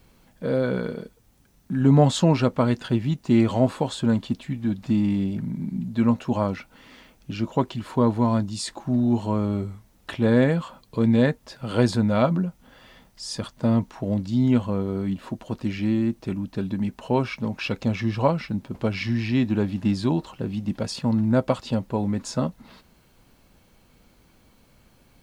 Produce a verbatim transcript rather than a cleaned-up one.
euh, le mensonge apparaît très vite et renforce l'inquiétude des, de l'entourage. Je crois qu'il faut avoir un discours euh, clair, honnête, raisonnable. Certains pourront dire euh, il faut protéger tel ou tel de mes proches, donc chacun jugera. Je ne peux pas juger de la vie des autres. La vie des patients n'appartient pas aux médecins.